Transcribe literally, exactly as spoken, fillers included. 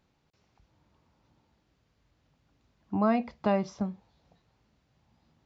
майк тайсон